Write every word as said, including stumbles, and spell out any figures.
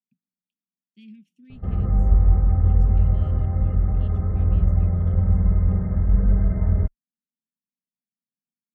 They have three kids, one together and one from each previous marriages.